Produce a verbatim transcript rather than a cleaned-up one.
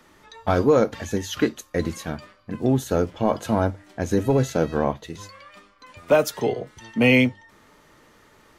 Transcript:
I work as a script editor and also part-time as a voiceover artist. That's cool. Me?